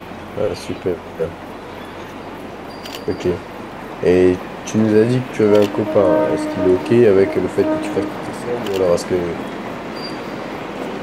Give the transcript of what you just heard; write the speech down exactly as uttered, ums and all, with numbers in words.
Ah, super. Ok. Et tu nous as dit que tu avais un copain. Est-ce qu'il est ok avec le fait que tu fasses tout ça ou alors est-ce que